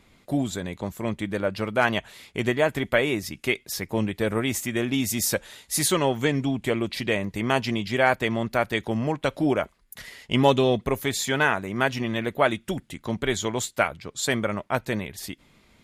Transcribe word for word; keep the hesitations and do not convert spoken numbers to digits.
accuse nei confronti della Giordania e degli altri paesi che, secondo i terroristi dell'ISIS, si sono venduti all'Occidente, immagini girate e montate con molta cura, in modo professionale, immagini nelle quali tutti, compreso l'ostaggio, sembrano attenersi